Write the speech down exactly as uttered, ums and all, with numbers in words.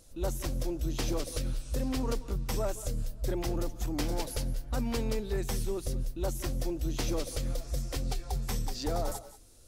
lasă fundul jos. Tremură pe bas, tremură frumos. Ai mâinile sus, lasă fundul jos. Just